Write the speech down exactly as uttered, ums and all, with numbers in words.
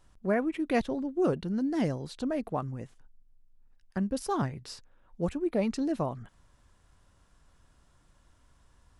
Where would you get all the wood and the nails to make one with? And besides, what are we going to live on?